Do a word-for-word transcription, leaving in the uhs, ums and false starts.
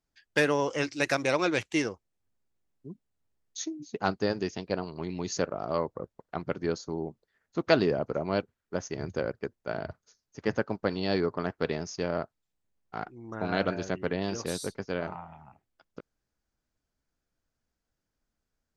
pero él- le cambiaron el vestido. Sí, sí, antes dicen que eran muy, muy cerrados, pues, han perdido su, su calidad, pero vamos a ver la siguiente, a ver qué tal. Así que esta compañía ayudó con la experiencia, ah, con una grandísima experiencia, esto Maravilloso. que será. Ah,